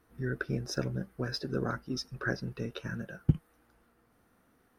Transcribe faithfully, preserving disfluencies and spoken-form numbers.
European settlement west of the Rockies in present-day Canada.